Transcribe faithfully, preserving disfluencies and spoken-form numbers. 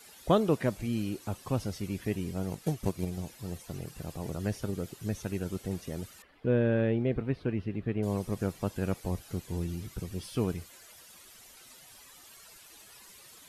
Quando capii a cosa si riferivano, un pochino onestamente la paura mi è salita, mi è salita tutta insieme. Eh, I miei professori si riferivano proprio al fatto del rapporto con i professori.